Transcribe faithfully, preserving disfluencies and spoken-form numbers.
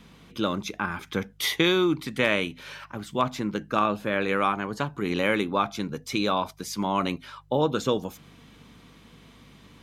lunch after two today. I was watching the golf earlier on. I was up real early watching the tee off this morning. Oh, there's over